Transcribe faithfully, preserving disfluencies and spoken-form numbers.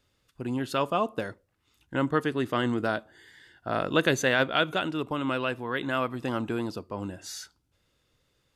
putting yourself out there. And I'm perfectly fine with that. Uh, like I say, I've, I've gotten to the point in my life where right now everything I'm doing is a bonus.